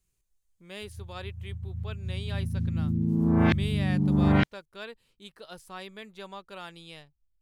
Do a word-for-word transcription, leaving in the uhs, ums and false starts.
में इस बारी ट्रिप उप्पर नेईं आई सकनां। में ऐतबारै तक्कर इक असाइनमैंट जमा करानी ऐ।